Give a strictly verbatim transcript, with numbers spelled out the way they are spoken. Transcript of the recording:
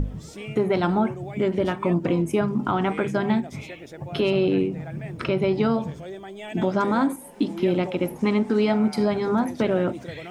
desde el amor, desde la comprensión a una persona que, qué sé yo, vos amás y que la querés tener en tu vida muchos años más, pero